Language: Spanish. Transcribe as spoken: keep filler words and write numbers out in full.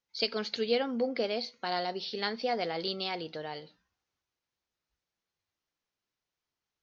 Se construyeron búnkeres para la vigilancia de la línea litoral.